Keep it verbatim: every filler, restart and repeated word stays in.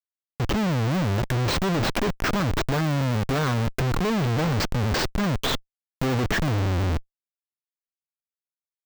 King can see the strip trunks lying on the ground and close ones to the stumps where the tree.